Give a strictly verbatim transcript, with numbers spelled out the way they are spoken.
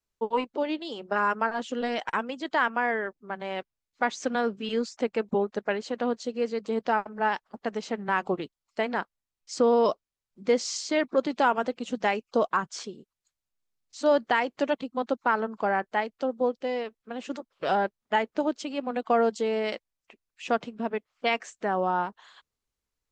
বই পড়িনি, বা আমার আসলে, আমি যেটা আমার মানে পার্সোনাল ভিউজ থেকে বলতে পারি সেটা হচ্ছে গিয়ে যে যেহেতু আমরা একটা দেশের নাগরিক, তাই না? সো দেশের প্রতি তো আমাদের কিছু দায়িত্ব আছেই। সো দায়িত্বটা ঠিক মতো পালন করার দায়িত্ব বলতে মানে শুধু আহ, দায়িত্ব হচ্ছে গিয়ে মনে করো যে সঠিকভাবে ট্যাক্স দেওয়া,